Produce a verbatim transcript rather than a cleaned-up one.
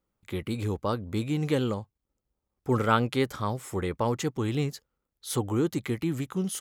तिकेटी घेवपाक बेगीन गेल्लों, पूण रांकेंत हांव फुडें पावचे पयलींच सगळ्यो तिकेटी विकून